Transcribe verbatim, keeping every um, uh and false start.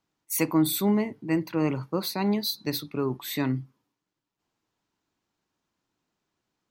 Se consume dentro de los dos años de su producción.